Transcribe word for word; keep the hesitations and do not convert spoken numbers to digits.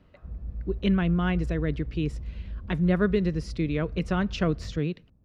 In my mind, as I read your piece, I've never been to the studio. It's on Choate Street.